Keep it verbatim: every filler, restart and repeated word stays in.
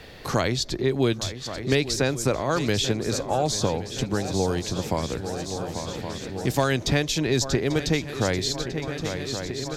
Christ, it would Christ, make would, sense would that our mission is also to bring glory to the Father. If our intention is to imitate Christ,